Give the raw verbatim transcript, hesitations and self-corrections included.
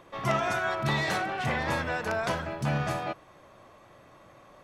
Burned in Canada.